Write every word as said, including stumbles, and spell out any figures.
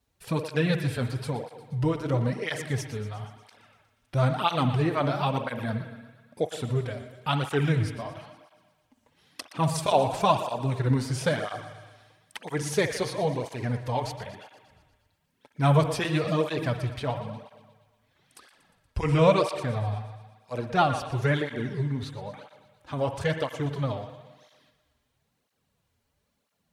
fyrtionio till femtiotvå bodde de i Eskilstuna, där en annan blivande arbetsmedlem också bodde, Anne-Frid Lyngsbad. Hans far och farfar brukade musicera och vid sex års ålder fick han ett dragspel. När han var tio övergick han till piano. På lördagskvällarna var det dans på Vällingby ungdomsgård. Han var tretton fjorton år.